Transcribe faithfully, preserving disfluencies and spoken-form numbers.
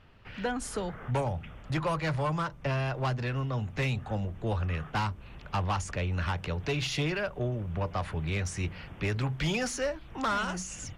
dançou. Bom, de qualquer forma, é, o Adriano não tem como cornetar a vascaína Raquel Teixeira ou o botafoguense Pedro Pincer, mas